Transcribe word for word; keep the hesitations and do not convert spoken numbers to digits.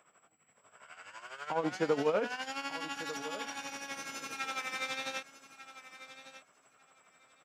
onto the wood, onto the wood.